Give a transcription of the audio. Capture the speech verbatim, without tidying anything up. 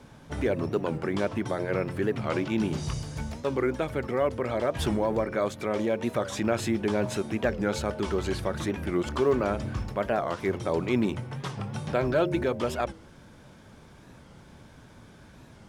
Kemudian untuk memperingati Pangeran Philip hari ini, pemerintah federal berharap semua warga Australia divaksinasi dengan setidaknya satu dosis vaksin virus corona pada akhir tahun ini. Tanggal tiga belas April